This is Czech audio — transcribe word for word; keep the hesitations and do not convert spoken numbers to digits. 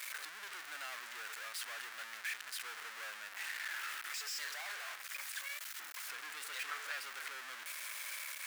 Tak to budete nenávidět a svádět na něm všechny svoje problémy. Přesně tak, no. Tehdy to stačilo ukázat takhle jednoduché.